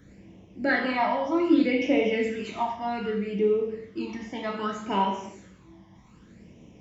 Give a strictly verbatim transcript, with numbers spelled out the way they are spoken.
But there are also hidden treasures which offer the reader into Singapore's past.